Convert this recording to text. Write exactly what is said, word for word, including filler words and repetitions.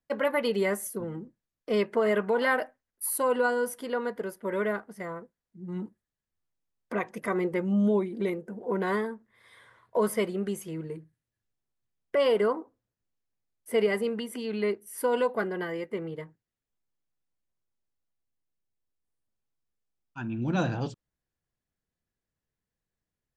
¿Qué preferirías tú? Eh, ¿poder volar solo a dos kilómetros por hora? O sea, m- prácticamente muy lento o nada. ¿O ser invisible? Pero serías invisible solo cuando nadie te mira. A ninguna de las dos.